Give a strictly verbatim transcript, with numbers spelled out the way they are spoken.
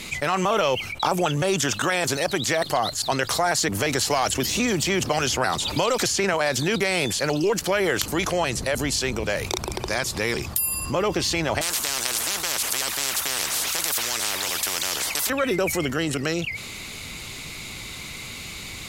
And on Moto, I've won majors, grands, and epic jackpots on their classic Vegas slots with huge, huge bonus rounds. Moto Casino adds new games and awards players free coins every single day. That's daily. Moto Casino, hands down, has the best V I P experience. Take it from one high roller to another. If you're ready to go for the greens with me,